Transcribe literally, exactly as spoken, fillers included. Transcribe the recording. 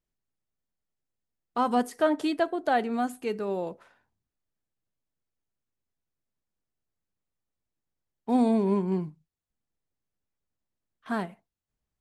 あ、バチカン聞いたことありますけど、うんうんうんうん。はい。